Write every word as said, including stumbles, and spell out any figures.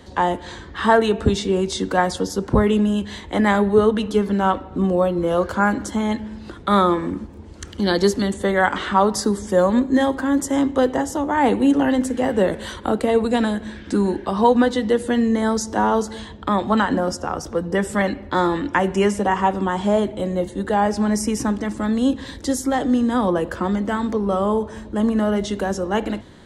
I highly appreciate you guys for supporting me, and I will be giving up more nail content. Um, you know, I just been figuring out how to film nail content, but that's all right. We learning together, okay? We're gonna do a whole bunch of different nail styles. Um, well, not nail styles, but different um, ideas that I have in my head. And if you guys want to see something from me, just let me know. Like, comment down below. Let me know that you guys are liking it.